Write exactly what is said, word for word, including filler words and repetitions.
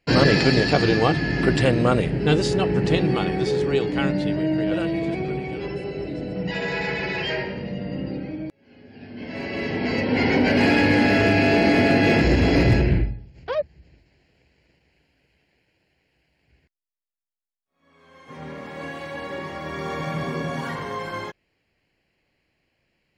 Money, couldn't you? Covered in what? Pretend money. No, this is not pretend money. This is real currency we're creating.